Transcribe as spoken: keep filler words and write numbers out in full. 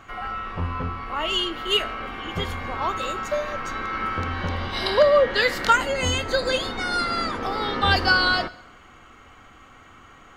Why are you here? You just crawled into it? Oh, there's Fire Angelina! Oh my god!